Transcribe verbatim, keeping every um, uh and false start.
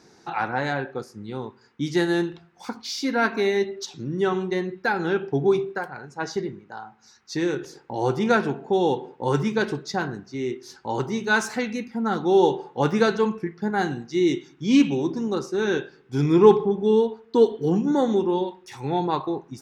알아야 할 것은요, 이제는 확실하게 점령된 땅을 보고 있다라는 사실입니다. 즉 어디가 좋고 어디가 좋지 않은지, 어디가 살기 편하고 어디가 좀 불편한지, 이 모든 것을 눈으로 보고 또 온몸으로 경험하고 있습니다.